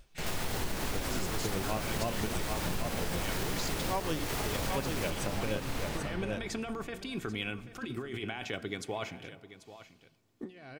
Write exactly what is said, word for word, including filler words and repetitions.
Probably, probably got something. And that makes him number fifteen for me in a pretty gravy matchup against Washington. Against Washington. Yeah,